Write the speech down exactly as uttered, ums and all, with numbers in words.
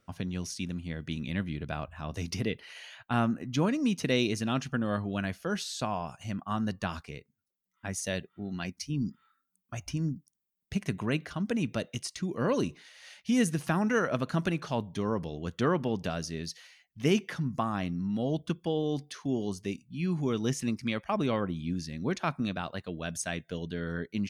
often you'll see them here being interviewed about how they did it. Um, joining me today is an entrepreneur who, when I first saw him on the docket, I said, "Oh, my team, my team picked a great company, but it's too early." He is the founder of a company called Durable. What Durable does is they combine multiple tools that you who are listening to me are probably already using. We're talking about like a website builder, in-